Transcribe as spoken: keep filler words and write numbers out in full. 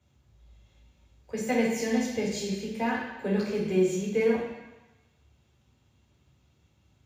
Questa lezione specifica quello che desidero